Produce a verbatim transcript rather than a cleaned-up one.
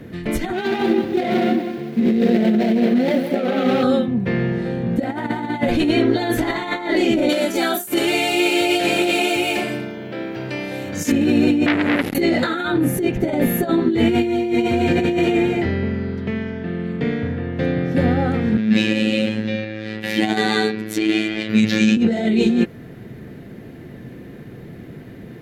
Tanken, hur är med från där himlens härlighet jag ser. Jesu ansikte som ler. Ja, min framtid, mitt liv är i